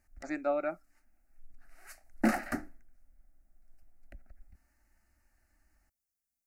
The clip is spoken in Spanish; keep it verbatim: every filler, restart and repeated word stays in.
haciendo ahora.